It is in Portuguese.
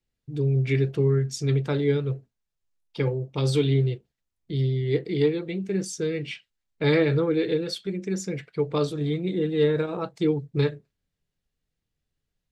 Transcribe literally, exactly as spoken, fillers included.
de um diretor de cinema italiano, que é o Pasolini. E, e ele é bem interessante. É, não, ele, ele é super interessante, porque o Pasolini, ele era ateu, né?